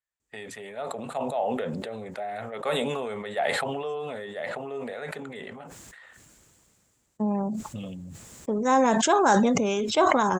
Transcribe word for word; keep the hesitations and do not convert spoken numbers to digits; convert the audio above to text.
Thì thì nó cũng không có ổn định cho người ta. Rồi có những người mà dạy không lương, rồi dạy không lương để lấy kinh nghiệm á. Ừ. Ừ. Thực ra là trước là như thế, trước là